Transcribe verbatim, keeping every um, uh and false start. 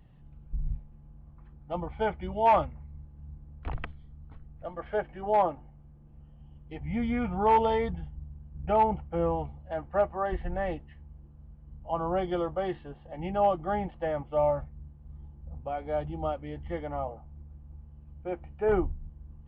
Number fifty-one. Number fifty-one. If you use Rolaids, Doan's pills, and Preparation H on a regular basis, and you know what green stamps are, by God, you might be a chicken hauler. fifty-two.